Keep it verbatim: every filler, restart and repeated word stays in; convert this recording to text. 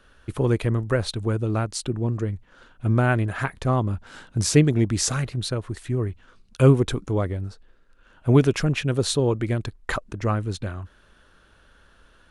Before they came abreast of where the lad stood wondering, a man in hacked armour, and seemingly beside himself with fury, overtook the waggons, and with the truncheon of a sword began to cut the drivers down.